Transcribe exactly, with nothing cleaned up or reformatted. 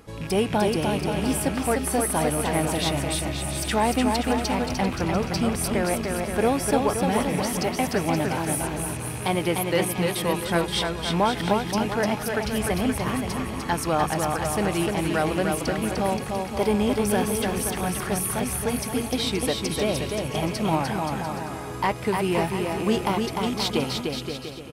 Day by day, we support societal transition, striving to protect and promote team spirit, but also what matters to every one of us. And it is this mutual approach, marked by deeper expertise and impact, as well as proximity and relevance to people, that enables us to respond precisely to the issues of today and tomorrow. At Kavia, we act each day